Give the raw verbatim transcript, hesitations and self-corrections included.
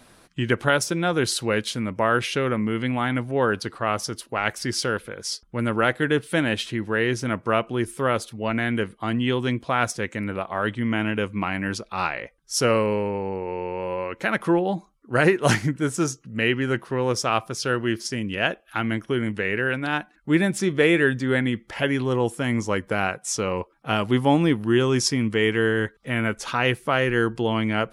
You depressed another switch and the bar showed a moving line of words across its waxy surface. When the record had finished, he raised and abruptly thrust one end of unyielding plastic into the argumentative miner's eye. So, kind of cruel, right? Like, this is maybe the cruelest officer we've seen yet. I'm including Vader in that. We didn't see Vader do any petty little things like that. So uh, we've only really seen Vader in a TIE fighter blowing up